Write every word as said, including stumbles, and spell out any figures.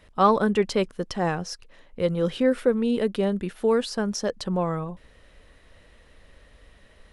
I'll undertake the task, and you'll hear from me again before sunset tomorrow."